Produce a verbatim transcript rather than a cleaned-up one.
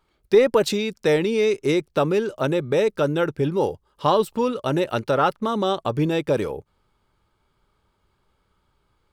તે પછી, તેણીએ એક તમિલ અને બે કન્નડ ફિલ્મો હાઉસફુલ અને અંતરાત્મામાં અભિનય કર્યો.